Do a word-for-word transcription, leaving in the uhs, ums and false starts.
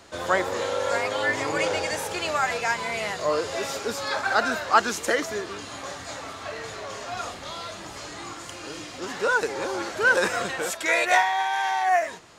Frankfurt. Frankfurt. And what do you think of the skinny water you got in your hand? Oh, it's, it's I just I just tasted it. It's good. It's good. Skinny!